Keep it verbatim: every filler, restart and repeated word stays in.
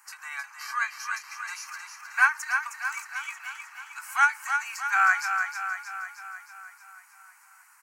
to their treacherous condition, not to complete the union. The fact that these guys